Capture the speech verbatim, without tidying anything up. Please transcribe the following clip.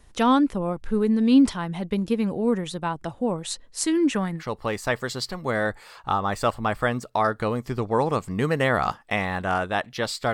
John Thorpe, who in the meantime had been giving orders about the horse, soon joined the play Cypher System, where uh, myself and my friends are going through the world of Numenera, and uh, that just started